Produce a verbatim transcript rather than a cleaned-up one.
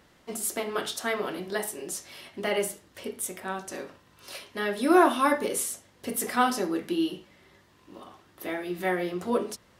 and to spend much time on in lessons, and that is pizzicato. Now if you are a harpist, pizzicato would be, well, very, very important.